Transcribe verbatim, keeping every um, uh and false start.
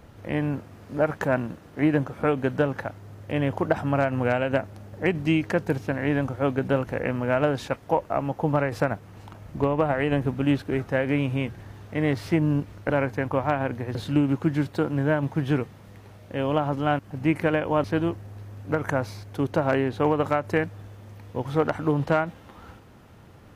in dharkan ciidanka xoogga dalka inay ku dhex maraan magaalada ciddii ka tirsan ciidanka xoogga dalka ee magaalada shaqo ama ku maraysana goobaha ciidanka booliisku ay taagan yihiin inay si aragteen kooxaha argagixisada asluubi ku jirto nidaam ku jiro ay ula hadlaan haddii kale waa sidoo dharkaas tuutaha ayay soo wada qaateen oo ku soo dhex dhuuntaan